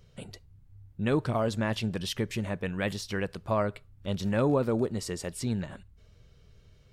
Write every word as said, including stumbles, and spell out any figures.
No cars matching the description had been registered at the park, and no other witnesses had seen them.